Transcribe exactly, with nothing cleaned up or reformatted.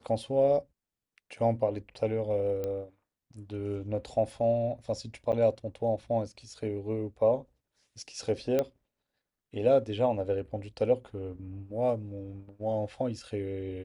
qu'en soi, tu vois, on parlait tout à l'heure euh, de notre enfant. Enfin, si tu parlais à ton toi enfant, est-ce qu'il serait heureux ou pas? Est-ce qu'il serait fier? Et là, déjà, on avait répondu tout à l'heure que moi, mon moi enfant, il serait